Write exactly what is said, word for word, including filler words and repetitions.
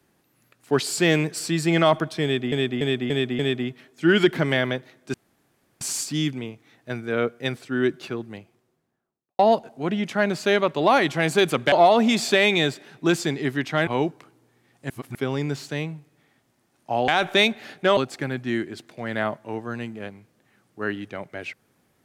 For sin, seizing an opportunity through the commandment, deceived me, and, the, and through it killed me. Paul, what are you trying to say about the law? You're trying to say it's a bad. All he's saying is, listen, if you're trying to hope and fulfilling this thing, all bad thing, no, all it's going to do is point out over and again where you don't measure.